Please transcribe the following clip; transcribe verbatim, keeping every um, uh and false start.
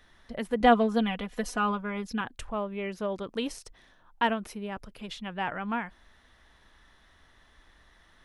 As the devil's in it, if this Oliver is not twelve years old at least, I don't see the application of that remark.